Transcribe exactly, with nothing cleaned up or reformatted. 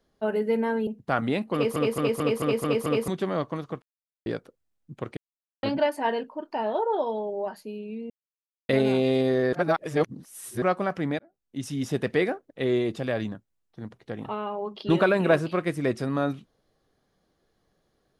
Flores de Navidad. También con los, Es, con los, es, con los, es, con los, es, con los, es, con los, es, con los- es. mucho mejor con los cortados. Porque ¿Engrasar el cortador o así? Bueno, eh, verdad, se, se prueba con la primera y si se te pega, eh, échale harina. Échale un poquito de harina. ah, ok, Nunca lo ok, ok. engrases porque si le echas más